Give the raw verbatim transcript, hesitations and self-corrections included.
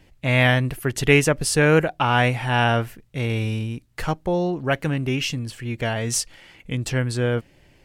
And for today's episode, I have a couple recommendations for you guys in terms of